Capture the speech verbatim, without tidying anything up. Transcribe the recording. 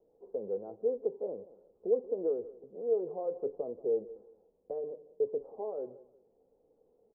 finger. Now, here's the thing. Fourth finger is really hard for some kids, and if it's hard,